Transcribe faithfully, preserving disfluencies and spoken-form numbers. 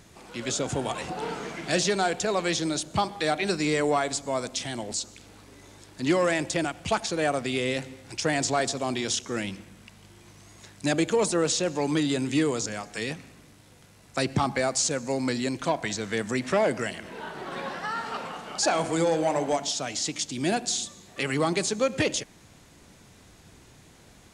Give yourself away. As you know, television is pumped out into the airwaves by the channels, and your antenna plucks it out of the air and translates it onto your screen. Now, because there are several million viewers out there, they pump out several million copies of every program. So if we all want to watch, say, sixty minutes, everyone gets a good picture.